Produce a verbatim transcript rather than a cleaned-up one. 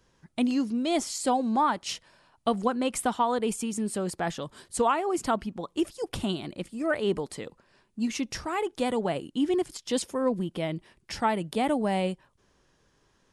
And you've missed so much of what makes the holiday season so special. So I always tell people, if you can, if you're able to, you should try to get away. Even if it's just for a weekend, try to get away.